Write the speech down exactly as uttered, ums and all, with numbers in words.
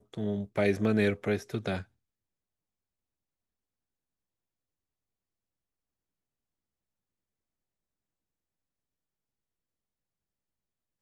Um país maneiro para estudar.